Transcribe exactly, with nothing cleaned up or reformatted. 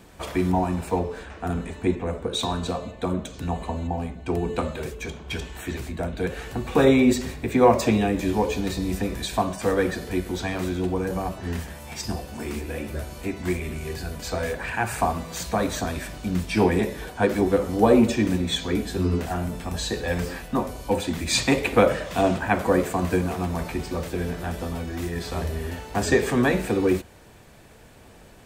Be mindful. Um, if people have put signs up, don't knock on my door, don't do it, just just physically don't do it. And please, if you are teenagers watching this and you think it's fun to throw eggs at people's houses or whatever, mm. it's not really, no. It really isn't. So have fun, stay safe, enjoy it. Hope you'll get way too many sweets and mm. um, kind of sit there and not obviously be sick, but um, have great fun doing it. I know my kids love doing it and have done over the years. So mm. that's it from me for the week.